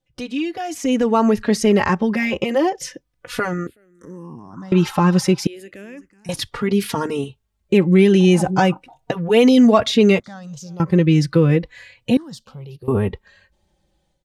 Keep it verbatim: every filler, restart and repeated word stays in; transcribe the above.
Did you guys see the one with Christina Applegate in it from oh, maybe five or six years ago? It's pretty funny. It really is. I went in watching it going, this is not going to be as good. It was pretty good.